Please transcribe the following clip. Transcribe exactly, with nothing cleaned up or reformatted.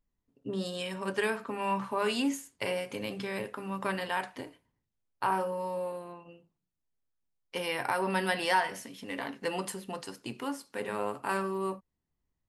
Mis otros como hobbies eh, tienen que ver como con el arte. Hago, eh, hago manualidades en general, de muchos, muchos tipos, pero hago